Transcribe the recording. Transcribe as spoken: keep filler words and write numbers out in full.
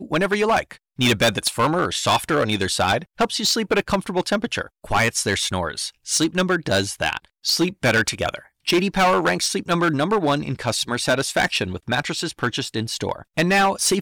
whenever you like. Need a bed that's firmer or softer on either side? Helps you sleep at a comfortable temperature. Quiets their snores. Sleep Number does that. Sleep better together. J D Power ranks Sleep Number number one in customer satisfaction with mattresses purchased in-store. And now, save